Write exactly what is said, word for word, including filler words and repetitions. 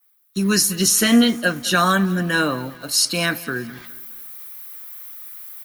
He was the descendant of John Monod of Stamford.